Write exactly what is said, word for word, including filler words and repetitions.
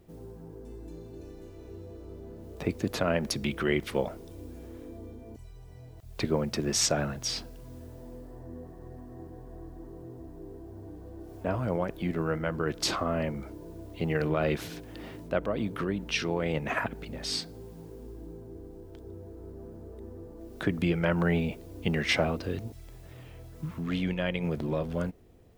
Take the time to be grateful, to go into this silence. Now I want you to remember a time in your life that brought you great joy and happiness. Could be a memory in your childhood, reuniting with loved ones,